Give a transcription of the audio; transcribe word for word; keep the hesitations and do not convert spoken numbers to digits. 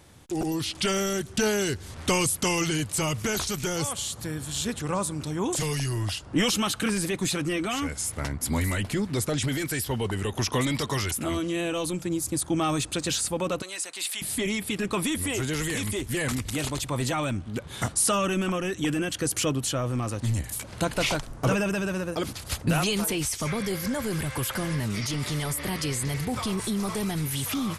Uszczeki, to stolica Bieszczady. Oż ty, w życiu rozum to już? To już. Już masz kryzys wieku średniego? Przestań. Z moim I Q dostaliśmy więcej swobody w roku szkolnym, to korzystam. No nie, rozum, ty nic nie skumałeś. Przecież swoboda to nie jest jakieś fifi-rifi, tylko wifi. No przecież wiem, wifi. wiem. Wiesz, bo ci powiedziałem. Sorry, memory, jedyneczkę z przodu trzeba wymazać. Nie. Tak, tak, tak. Ale... Dawaj, dawaj, dawaj, dawaj. Ale... Więcej swobody w nowym roku szkolnym dzięki Neostradzie z netbookiem i modemem Wi-Fi